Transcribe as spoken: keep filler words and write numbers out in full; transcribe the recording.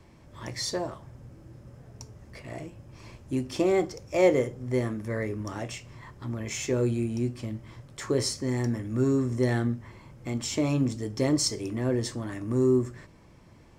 like so. Okay? You can't edit them very much. I'm going to show you, you can twist them and move them and change the density. Notice when I move,